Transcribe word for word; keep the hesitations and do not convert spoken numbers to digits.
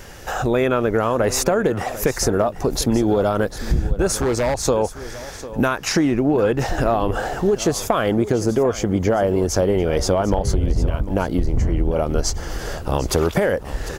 laying on the ground. I started fixing it up, putting some new wood on it. This was also not treated wood, um, which is fine because the door should be dry on the inside anyway, so I'm also using not, not using treated wood on this um, to repair it.